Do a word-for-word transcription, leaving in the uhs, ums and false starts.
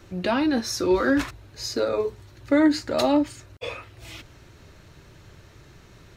dinosaur. So first off,